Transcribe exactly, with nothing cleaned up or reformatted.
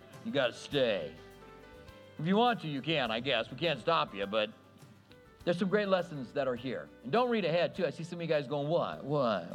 You got to stay. If you want to, you can, I guess. We can't stop you, but there's some great lessons that are here. And don't read ahead, too. I see some of you guys going, what? What?